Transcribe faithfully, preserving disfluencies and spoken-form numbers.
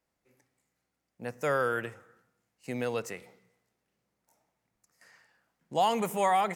And a third, humility. Long before Augustine